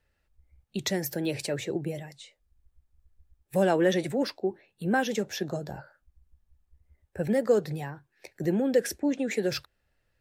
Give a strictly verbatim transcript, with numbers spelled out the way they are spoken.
I często nie chciał się ubierać. Wolał leżeć w łóżku i marzyć o przygodach. Pewnego dnia, gdy Mundek spóźnił się do szkoły,